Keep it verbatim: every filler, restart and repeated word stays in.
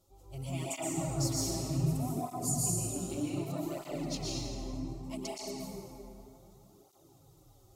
Enhance performance, enable overhead and